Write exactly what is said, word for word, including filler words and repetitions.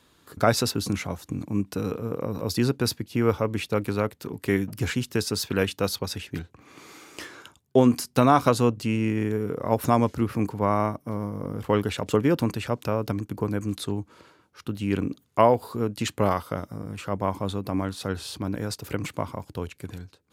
Geisteswissenschaften. Und äh, aus dieser Perspektive habe ich da gesagt, okay, Geschichte ist das vielleicht das, was ich will. Und danach, also die Aufnahmeprüfung war äh, erfolgreich absolviert und ich habe da damit begonnen eben zu studieren. Auch äh, die Sprache. Ich habe auch also damals als meine erste Fremdsprache auch Deutsch gewählt.